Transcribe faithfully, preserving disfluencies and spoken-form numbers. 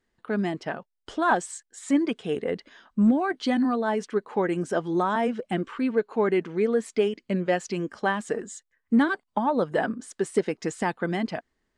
Sacramento, plus syndicated more generalized recordings of live and pre-recorded real estate investing classes, not all of them specific to Sacramento.